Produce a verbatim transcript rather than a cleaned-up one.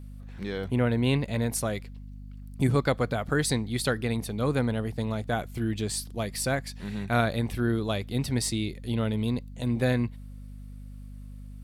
Yeah. You know what I mean? And it's like, you hook up with that person, you start getting to know them and everything like that through just like sex, mm-hmm. uh, and through like intimacy, you know what I mean? And then